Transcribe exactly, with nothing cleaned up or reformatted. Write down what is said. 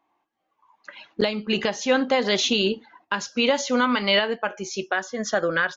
La implicació entesa així aspira a ser una manera de participar sense adonar-se'n.